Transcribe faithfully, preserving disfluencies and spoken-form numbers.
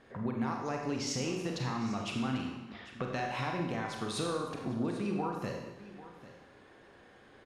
would not likely save the town much money, but that having gas reserved would be worth it.